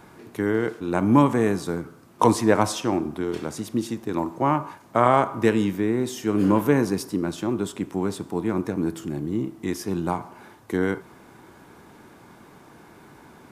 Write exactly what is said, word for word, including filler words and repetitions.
que la mauvaise considération de la sismicité dans le coin a dérivé sur une mauvaise estimation de ce qui pouvait se produire en termes de tsunami, et c'est là que